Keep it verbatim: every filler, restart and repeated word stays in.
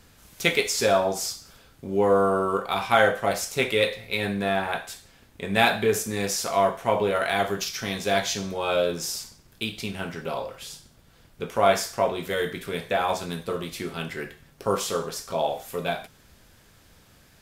ticket sales were a higher price ticket, and that in that business our probably our average transaction was eighteen hundred dollars. The price probably varied between one thousand dollars and thirty-two hundred dollars per service call for that.